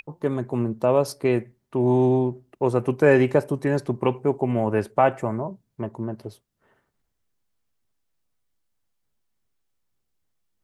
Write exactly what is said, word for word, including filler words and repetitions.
Que me comentabas que tú, o sea, tú te dedicas, tú tienes tu propio como despacho, ¿no? Me comentas.